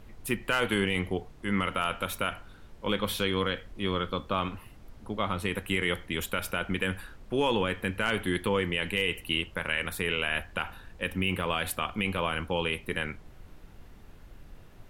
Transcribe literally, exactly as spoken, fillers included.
sitten täytyy niinku ymmärtää tästä, oliko se juuri, juuri tota, kukahan siitä kirjoitti just tästä, että miten puolueiden täytyy toimia gatekeepereina sille, että, että minkälaista, minkälainen poliittinen